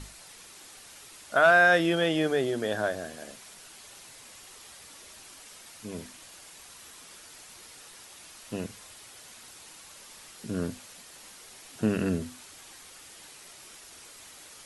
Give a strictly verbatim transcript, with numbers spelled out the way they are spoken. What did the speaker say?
ああ、有名、有名、有名。はいはいはい。うん。うん。うん。うんうん。